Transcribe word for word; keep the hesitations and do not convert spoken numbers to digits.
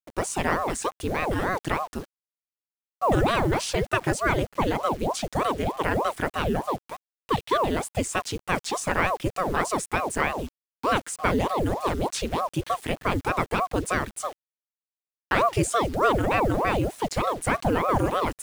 passerà una settimana a Trento. Non è una scelta casuale quella del vincitore del Grande Fratello V I P, perché nella stessa città ci sarà anche Tommaso Stanzani, ex ballerino di Amici venti che frequenta da tempo Zorzi. Anche se i due non hanno mai ufficializzato la loro relazione.